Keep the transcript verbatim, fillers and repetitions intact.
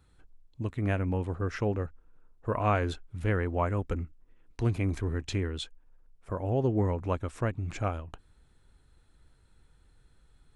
looking at him over her shoulder, her eyes very wide open, blinking through her tears, for all the world like a frightened child.